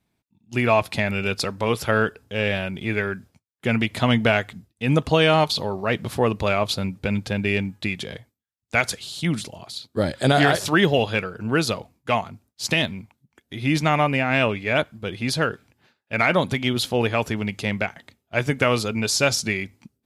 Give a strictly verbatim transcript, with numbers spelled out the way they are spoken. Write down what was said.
leadoff candidates are both hurt and either going to be coming back in the playoffs or right before the playoffs, and Benintendi and D J. That's a huge loss. Right. And you're I, a three-hole hitter, and Rizzo, gone. Stanton, he's not on the I L yet, but he's hurt. And I don't think he was fully healthy when he came back. I think that was a necessity